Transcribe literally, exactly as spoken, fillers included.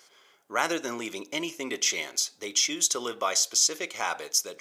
Rather than leaving anything to chance, they choose to live by specific habits that